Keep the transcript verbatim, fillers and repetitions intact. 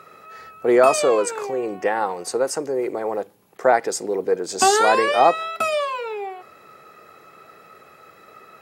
But he also is clean down, so that's something that you might want to practice a little bit, is just sliding up